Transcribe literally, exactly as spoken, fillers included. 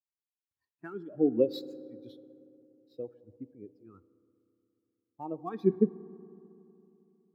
Karen's got a whole list. She's just selfishly keeping it together. Hannah, why should we?